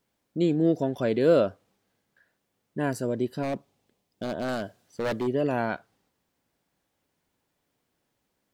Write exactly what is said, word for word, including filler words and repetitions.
นี่หมู่ของข้อยเด้อน้าสวัสดีครับ อา อา สวัสดีเด้อล่ะ